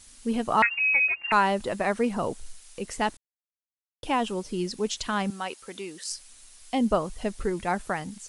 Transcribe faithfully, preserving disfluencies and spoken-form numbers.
We have all been deprived of every hope, except casualties which time might produce, and both have proved our friends.